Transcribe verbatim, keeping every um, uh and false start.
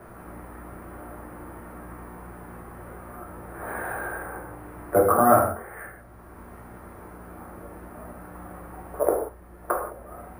The crunch.